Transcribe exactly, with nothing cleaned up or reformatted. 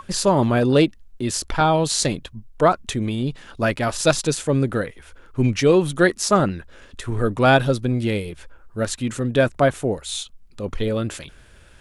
I saw my late espoused saint brought to me like Alcestis from the grave, whom Jove's great son to her glad husband gave, rescued from death by force, though pale and faint.